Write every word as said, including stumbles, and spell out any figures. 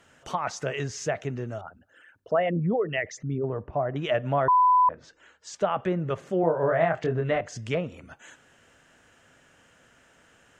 Pasta is second to none. Plan your next meal or party at Martinez. Stop in before or after the next game.